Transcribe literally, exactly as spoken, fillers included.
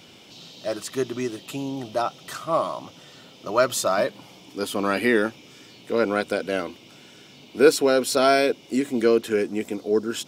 at it's good to be the king dot com. The website, this one right here, go ahead and write that down. This website, you can go to it and you can order stuff.